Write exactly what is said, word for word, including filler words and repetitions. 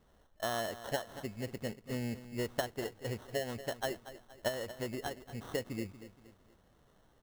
uh, quite significant in the fact that it has fallen to out uh, for the out consecutive